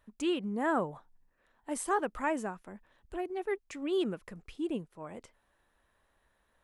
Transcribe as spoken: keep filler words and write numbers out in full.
Indeed, no. I saw the prize offer, but I'd never dream of competing for it.